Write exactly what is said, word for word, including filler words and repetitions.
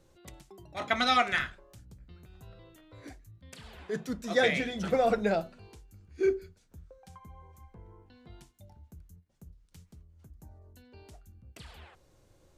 Porca madonna! E tutti gli okay. angeli in colonna.